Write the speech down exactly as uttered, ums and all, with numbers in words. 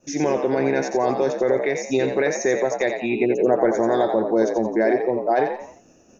No te imaginas cuánto. Espero que siempre sepas que aquí tienes una persona a la cual puedes confiar y contar